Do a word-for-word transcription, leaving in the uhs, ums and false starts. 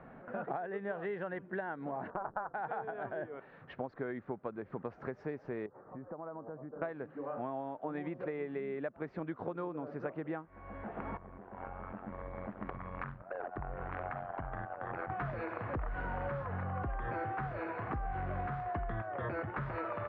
Ah, l'énergie, j'en ai plein, moi. Je pense qu'il ne faut pas, il faut pas stresser. C'est justement l'avantage du trail. On, on évite les, les, la pression du chrono, donc c'est ça qui est bien.